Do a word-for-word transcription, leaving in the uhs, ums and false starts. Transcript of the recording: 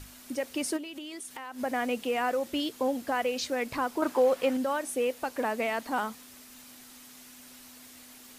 जबकि सुली deals app बनाने के आरोपी ओंकारेश्वर ठाकुर को इंदौर से पकड़ा गया था।